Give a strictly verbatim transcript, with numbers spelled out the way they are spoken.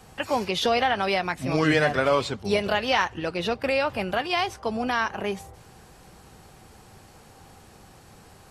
con que yo era la novia de Máximo Muy Kirchner. Bien aclarado ese punto. Y en realidad, lo que yo creo que en realidad es como una res